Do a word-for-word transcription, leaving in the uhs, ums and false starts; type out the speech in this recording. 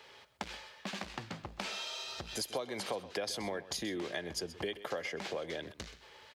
This plugin is called Decimort two, and it's a bit crusher plugin.